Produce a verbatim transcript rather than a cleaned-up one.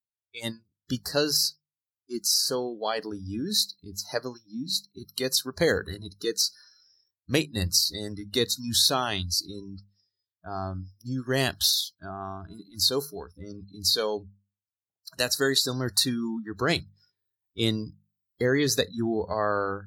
And because it's so widely used, it's heavily used, it gets repaired, and it gets maintenance, and it gets new signs, and um, new ramps, uh, and, and so forth. And, and so that's very similar to your brain. In areas that you are